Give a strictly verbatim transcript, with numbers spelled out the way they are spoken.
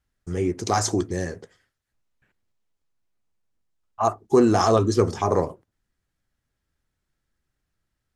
ميت، تطلع عايز وتنام. ع- كل عضله جسمك بتتحرك.